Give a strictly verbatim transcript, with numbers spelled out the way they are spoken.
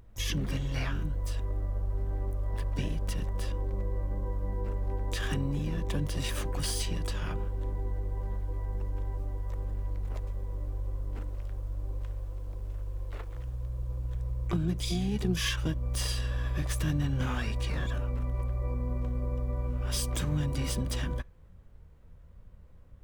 schon gelernt, gebetet, trainiert und sich fokussiert haben. Und mit jedem Schritt wächst eine Neugierde, was du in diesem Tempel